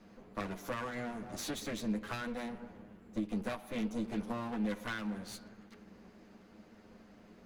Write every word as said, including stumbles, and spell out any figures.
Father Ferrier, the sisters in the convent, Deacon Duffy and Deacon Hall and their families.